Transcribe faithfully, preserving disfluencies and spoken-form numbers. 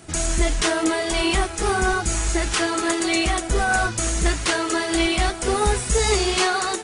Nakamali ako, nakamali ako, nakamali ako sa'yo.